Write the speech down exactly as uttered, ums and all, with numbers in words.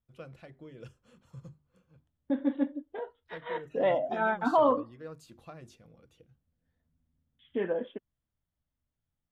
赚太贵了，太贵了，对，然后一个要几块钱，我的天！是的，是。